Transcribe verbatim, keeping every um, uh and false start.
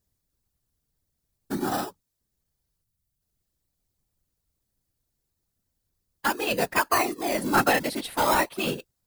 Amiga, capaz mesmo. Agora deixa eu te falar aqui.